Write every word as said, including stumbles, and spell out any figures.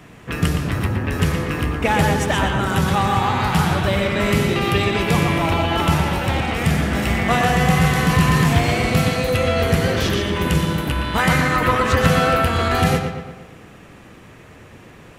Gotta start my car, baby, baby, don't fall. Hey, I want you.